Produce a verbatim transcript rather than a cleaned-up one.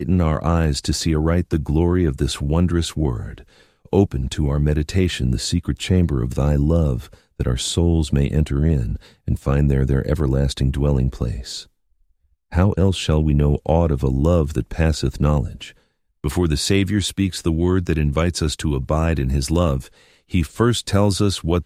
Enlighten our eyes to see aright the glory of this wondrous word. Open to our meditation the secret chamber of thy love, that our souls may enter in and find there their everlasting dwelling place. How else shall we know aught of a love that passeth knowledge? Before the Savior speaks the word that invites us to abide in his love, he first tells us what